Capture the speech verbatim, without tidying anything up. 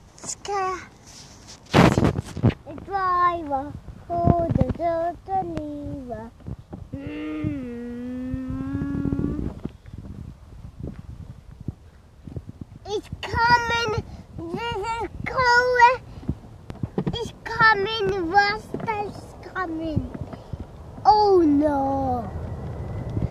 The driver who deserves the lever. Mm. It's coming. This is cold. It's coming. Rasta is coming. Oh no.